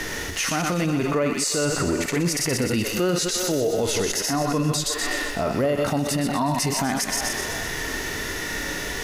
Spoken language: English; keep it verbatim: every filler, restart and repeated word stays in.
Travelling the Great Circle, which brings together the first four Osrix albums, uh, rare content, artifacts,